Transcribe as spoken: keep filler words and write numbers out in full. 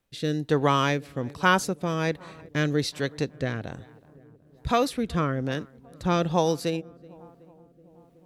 derived from classified and restricted data. Post-retirement, Todd Halsey